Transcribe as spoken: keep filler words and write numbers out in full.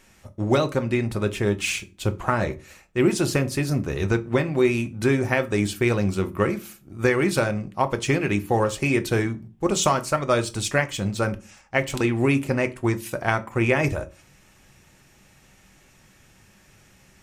welcomed into the church to pray. There is a sense, isn't there, that when we do have these feelings of grief, there is an opportunity for us here to put aside some of those distractions and actually reconnect with our Creator.